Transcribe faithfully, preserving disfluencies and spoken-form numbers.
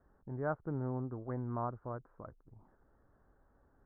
In the afternoon the wind modified slightly.